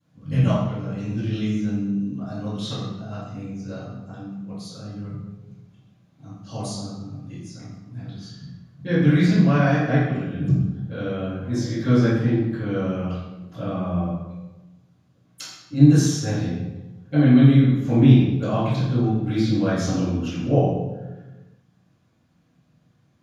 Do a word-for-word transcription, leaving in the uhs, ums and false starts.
adopt uh, Hindu religion and other sort of uh, things. Uh, and what's uh, your uh, thoughts on uh, these uh, matters? Yeah, the reason why I, I put it in uh, is because I think uh, uh, in this setting, I mean, when you, for me, the archetypal reason why someone goes to war